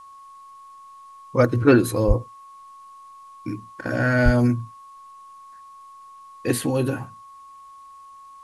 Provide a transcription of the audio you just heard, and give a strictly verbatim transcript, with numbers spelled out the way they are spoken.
وقت خلص اه. آم، اسمه ايه ده؟